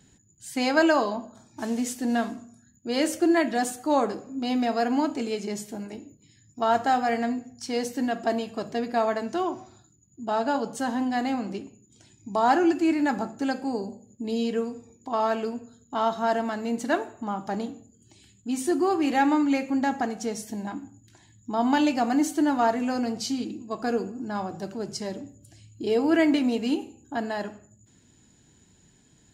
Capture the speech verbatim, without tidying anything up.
సేవలో అందిస్తున్నాం. వేసుకున్న డ్రెస్ కోడ్ మేమెవరమో తెలియజేస్తుంది. వాతావరణం, చేస్తున్న పని కొత్తవి కావడంతో బాగా ఉత్సాహంగానే ఉంది. బారులు తీరిన భక్తులకు నీరు, పాలు, ఆహారం అందించడం మా పని. విసుగు, విరామం లేకుండా పనిచేస్తున్నాం. మమ్మల్ని గమనిస్తున్న వారిలో నుంచి ఒకరు నా వద్దకు వచ్చారు. ఏ ఊరండి మీది అన్నారు.